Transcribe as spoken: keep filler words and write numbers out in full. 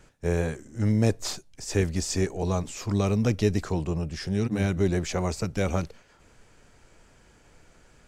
e, ümmet sevgisi olan surlarında gedik olduğunu düşünüyorum. Eğer böyle bir şey varsa derhal